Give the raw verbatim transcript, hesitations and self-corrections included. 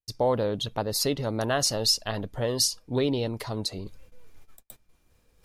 is bordered by the city of Manassas and Prince William County.